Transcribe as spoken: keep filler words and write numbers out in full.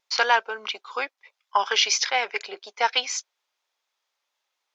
seul album du groupe enregistré avec le guitariste